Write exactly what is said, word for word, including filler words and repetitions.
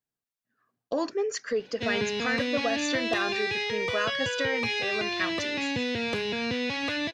Oldmans Creek defines part of the western boundary between Gloucester and Salem counties.